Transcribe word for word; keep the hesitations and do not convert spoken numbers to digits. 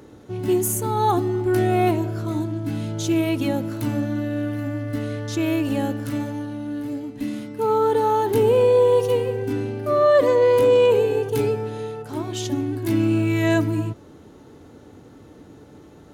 Is an brechan, shake your color, shake your color, go to ligi, go to ligi, caution creamy.